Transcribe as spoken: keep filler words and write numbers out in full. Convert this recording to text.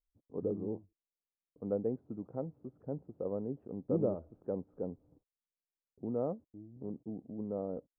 oder so. Und dann denkst du, du kannst es, kannst es aber nicht. Und dann Una. ist es ganz, ganz... Una? Mhm. Und U- Una...